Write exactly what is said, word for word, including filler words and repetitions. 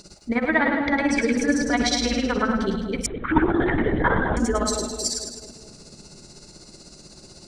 Never advertise razors by shaving a monkey. It's cruel and lawsuits.